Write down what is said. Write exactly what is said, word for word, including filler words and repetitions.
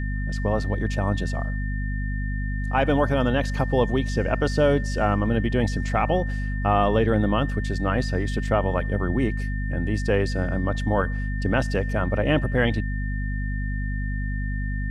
as well as what your challenges are. I've been working on the next couple of weeks of episodes. Um, I'm going to be doing some travel uh, later in the month, which is nice. I used to travel like every week, and these days uh, I'm much more domestic, um, but I am preparing to